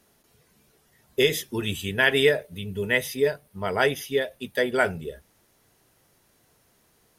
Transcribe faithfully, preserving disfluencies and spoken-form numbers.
És originària d'Indonèsia, Malàisia i Tailàndia.